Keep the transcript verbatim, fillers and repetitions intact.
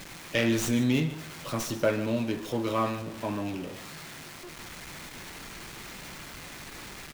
Elles aimaient principalement des programmes en anglais.